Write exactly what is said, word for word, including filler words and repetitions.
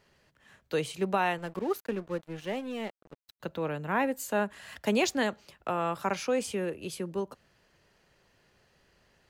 То есть любая нагрузка, любое движение, которое нравится. Конечно, хорошо, если, если был